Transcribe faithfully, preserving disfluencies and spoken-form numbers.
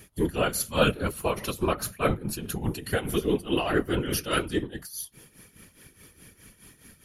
In Greifswald erforscht das Max-Planck-Institut die Kernfusionsanlage Wendelstein sieben X.